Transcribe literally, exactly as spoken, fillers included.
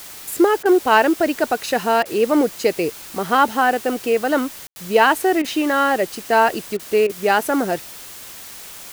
अस्माकं पारम्परिकपक्षः एवमुच्यते महाभारतं केवलं व्यासऋषिणा रचिता इत्युक्ते व्यासमहर्षिणा